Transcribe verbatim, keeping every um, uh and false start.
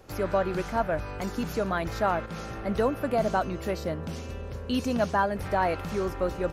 your body recover and keeps your mind sharp. And don't forget about nutrition. Eating a balanced diet fuels both your